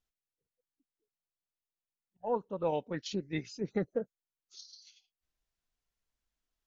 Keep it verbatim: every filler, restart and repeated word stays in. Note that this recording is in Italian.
Molto dopo il C D, sì.